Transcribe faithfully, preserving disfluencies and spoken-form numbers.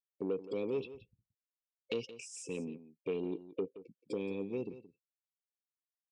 Lookcover, eksempelioppgaver.